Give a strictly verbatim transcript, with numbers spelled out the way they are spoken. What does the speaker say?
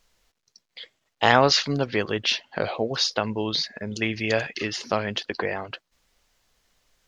Hours from the village, her horse stumbles and Livia is thrown to the ground.